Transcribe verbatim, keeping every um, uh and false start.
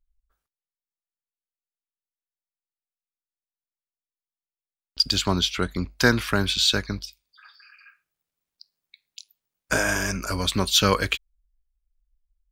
This one is tracking ten frames a second. And I was not so accurate.